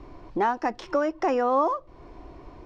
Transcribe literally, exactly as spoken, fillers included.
なんか聞こえっかよ。